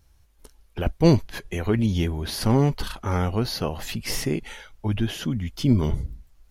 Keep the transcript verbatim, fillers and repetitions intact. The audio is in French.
La pompe est reliée au centre à un ressort fixé au-dessous du timon.